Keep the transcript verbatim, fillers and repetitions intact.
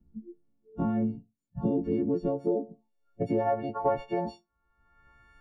I hope it was helpful. If you have any questions,